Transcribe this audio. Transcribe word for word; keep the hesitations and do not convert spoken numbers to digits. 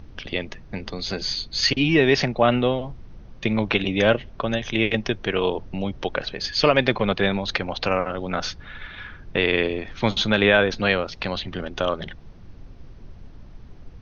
cliente. Entonces, sí, de vez en cuando tengo que lidiar con el cliente, pero muy pocas veces. Solamente cuando tenemos que mostrar algunas eh, funcionalidades nuevas que hemos implementado en el